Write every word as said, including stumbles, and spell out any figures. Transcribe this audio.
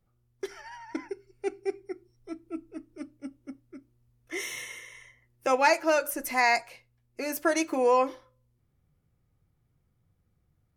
The White Cloaks attack. It was pretty cool.